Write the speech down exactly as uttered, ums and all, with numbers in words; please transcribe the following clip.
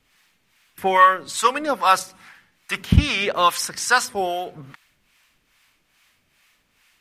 For so many of us, the key of successful